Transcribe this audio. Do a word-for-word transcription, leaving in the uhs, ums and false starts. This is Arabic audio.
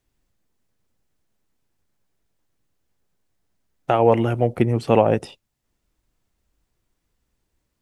اه والله ممكن يوصلوا عادي.